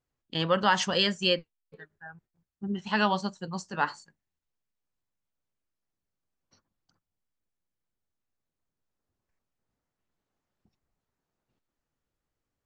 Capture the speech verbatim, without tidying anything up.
يعني برضو عشوائية زيادة. فمهم في حاجة وسط في النص تبقى أحسن.